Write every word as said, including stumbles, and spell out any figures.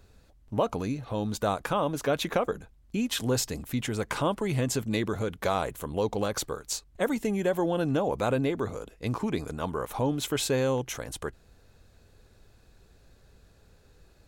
Luckily, Homes dot com has got you covered. Each listing features a comprehensive neighborhood guide from local experts. Everything you'd ever want to know about a neighborhood, including the number of homes for sale, transport.